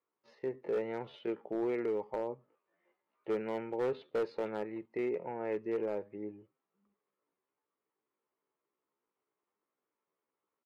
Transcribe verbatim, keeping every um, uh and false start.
Cette ayant secoué l'Europe, de nombreuses personnalités ont aidé la ville.